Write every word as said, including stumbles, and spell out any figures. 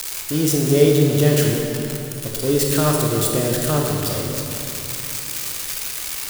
These engaging gentry, the police constable stands contemplating.